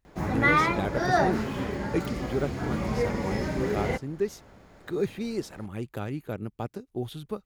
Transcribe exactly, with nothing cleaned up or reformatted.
أکِس جُرت مند سرمایہ کار سٕنٛدِ دٔسۍ کٲفی سرمایہ کٲری کرنہٕ پتہٕ اوسُس بہٕ